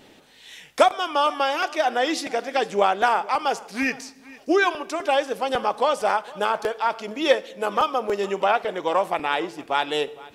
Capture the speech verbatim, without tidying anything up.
Kama mama yake anaishi katika juala ama street, huyo mtoto hawezi fanya makosa na akimbie na mama mwenye nyumba yake ni gorofa na aishi pale.